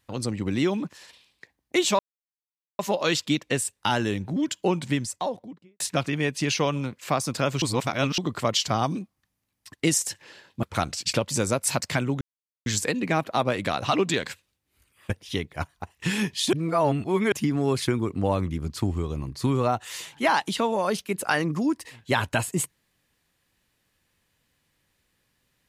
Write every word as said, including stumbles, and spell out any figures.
unserem Jubiläum. Ich hoffe, euch geht es allen gut und wem es auch gut geht, nachdem wir jetzt hier schon fast eine Dreiviertelstunde auf eine Stunde gequatscht haben, ist Brandt. Ich glaube, dieser Satz hat kein logisches Ende gehabt, aber egal. Hallo Dirk. Egal. Schönen Morgen, Timo. Schönen guten Morgen, liebe Zuhörerinnen und Zuhörer. Ja, ich hoffe, euch geht's allen gut. Ja, das ist